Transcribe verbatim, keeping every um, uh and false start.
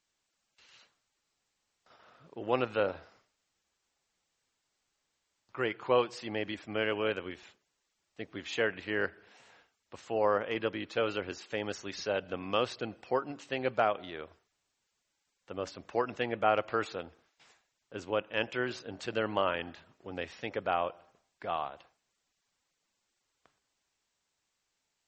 One of the great quotes you may be familiar with, that we've, I think we've shared it here before, A W Tozer has famously said, the most important thing about you, the most important thing about a person is what enters into their mind when they think about God.